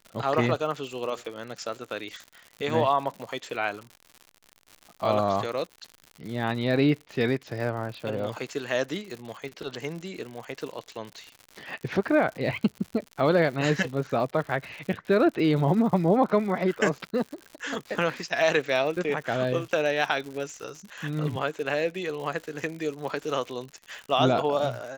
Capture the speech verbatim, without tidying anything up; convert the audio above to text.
هروح اوكي. لك انا في الجغرافيا بما انك سألت تاريخ. ايه هو ماشي. اعمق محيط في العالم؟ اقول لك اه اختيارات: يعني يا ريت يا ريت سهلها معايا شوية. اه المحيط الهادي، المحيط الهندي، المحيط الاطلنطي. الفكرة يعني اقول لك انا اسف بس اقطعك في حاجة. اختيارات ايه؟ ما هم ما هم كم محيط اصلا؟ انا مش عارف يعني، قلت تضحك عليا. قلت اريحك بس, بس. مم. المحيط الهادي، المحيط الهندي، والمحيط الاطلنطي. لو عايز لا هو